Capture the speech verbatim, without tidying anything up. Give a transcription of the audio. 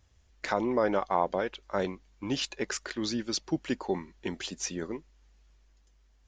Kann meine Arbeit ein nicht-exklusives Publikum implizieren?